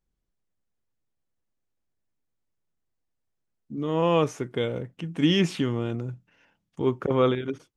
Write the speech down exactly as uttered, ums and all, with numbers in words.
Nossa, cara, que triste, mano. Pô, Cavaleiros.